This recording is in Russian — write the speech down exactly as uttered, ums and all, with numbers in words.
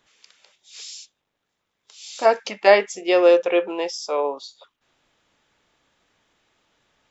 как китайцы делают рыбный соус